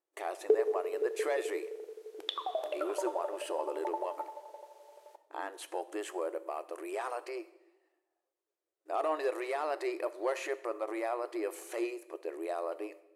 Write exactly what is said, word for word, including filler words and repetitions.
casting their money in the treasury. He was the one who saw the little woman and spoke this word about the reality, not only the reality of worship and the reality of faith, but the reality